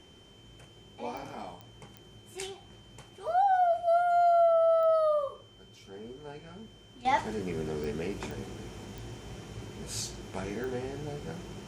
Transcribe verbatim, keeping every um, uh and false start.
Wow. See? A train Lego? Yep. I didn't even know they made trains. A Spider-Man Lego?